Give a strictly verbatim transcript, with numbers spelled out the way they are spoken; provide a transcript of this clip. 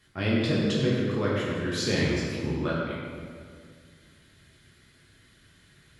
I intend to make a collection of your sayings if you will let me.